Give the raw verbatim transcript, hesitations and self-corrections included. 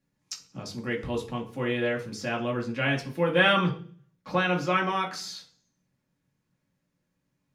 Uh, some great post-punk for you there from Sad Lovers and Giants. Before them, Clan of Zymox.